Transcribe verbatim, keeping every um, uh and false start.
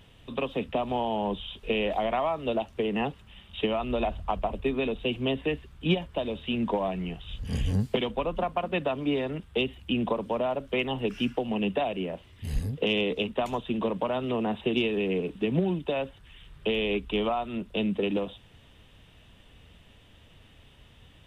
Nosotros estamos eh, agravando las penas, llevándolas a partir de los seis meses y hasta los cinco años. Uh-huh. Pero por otra parte también es incorporar penas de tipo monetarias. Uh-huh. Eh, estamos incorporando una serie de, de multas eh, que van entre los